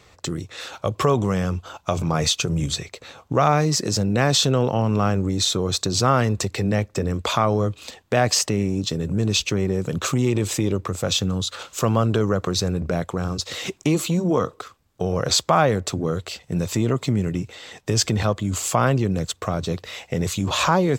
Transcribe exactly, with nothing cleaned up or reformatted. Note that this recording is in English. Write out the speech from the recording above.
a program of Maestro Music. Rise is a national online resource designed to connect and empower backstage and administrative and creative theater professionals from underrepresented backgrounds. If you work or aspire to work in the theater community, this can help you find your next project. And if you hire